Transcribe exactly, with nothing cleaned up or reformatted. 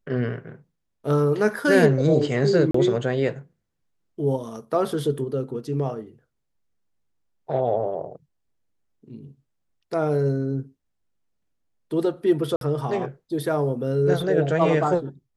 嗯，嗯，那课业呢那你以前是读什么专业的？我当时是读的国际贸易，哦，嗯，但读的并不是很好，那个就像我们那那个说到了专业后大学。